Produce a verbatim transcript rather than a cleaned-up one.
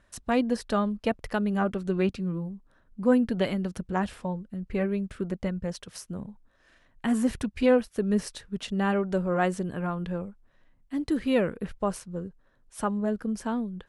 despite the storm, kept coming out of the waiting room, going to the end of the platform and peering through the tempest of snow, as if to pierce the mist which narrowed the horizon around her, and to hear, if possible, some welcome sound.